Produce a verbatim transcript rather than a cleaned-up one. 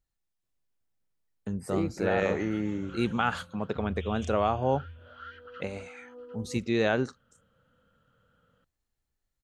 Sí, claro. Entonces, Y y más, como te comenté con el trabajo, es un sitio ideal.